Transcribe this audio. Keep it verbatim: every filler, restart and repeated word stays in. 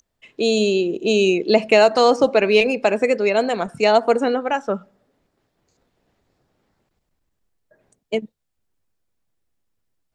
y, y les queda todo súper bien y parece que tuvieran demasiada fuerza en los brazos.